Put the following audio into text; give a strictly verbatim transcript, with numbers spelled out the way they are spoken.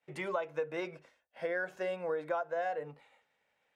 do like the big hair thing where he's got that, and